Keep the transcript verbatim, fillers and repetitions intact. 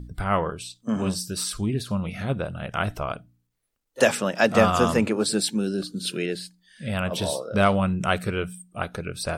the Powers, mm-hmm. was the sweetest one we had that night, I thought. Definitely. I definitely um, think it was the smoothest and sweetest. And I just, that. that one, I could have, I could have sat